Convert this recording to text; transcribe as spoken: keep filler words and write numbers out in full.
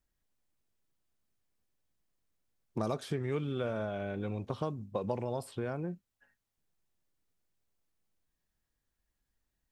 مالكش ميول آه، لمنتخب بره مصر يعني؟